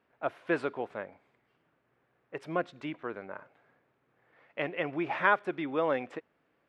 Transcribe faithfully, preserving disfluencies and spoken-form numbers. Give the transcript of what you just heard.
a physical thing. It's much deeper than that. And, and we have to be willing to